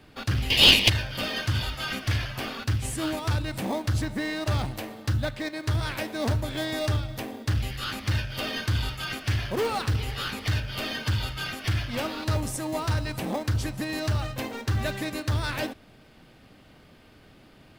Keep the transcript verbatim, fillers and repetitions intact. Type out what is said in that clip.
سوالفهم كثيرة لكن ما عندهم غيرة. روح يلا وسوالفهم كثيرة لكن ما عندهم